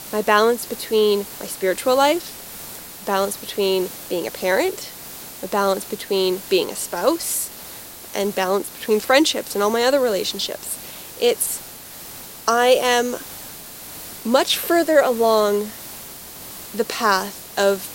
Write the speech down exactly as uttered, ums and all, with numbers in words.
my balance between my spiritual life, balance between being a parent, a balance between being a spouse, and balance between friendships and all my other relationships. It's, I am much further along the path of